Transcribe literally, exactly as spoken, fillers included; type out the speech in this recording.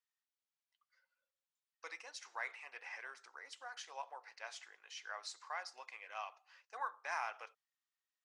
But against right-handed hitters, the Rays were actually a lot more pedestrian this year. I was surprised looking it up. They weren't bad, but